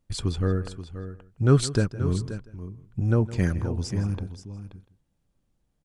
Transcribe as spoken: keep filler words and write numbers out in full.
Voice was heard. No step moved. No candle was lighted.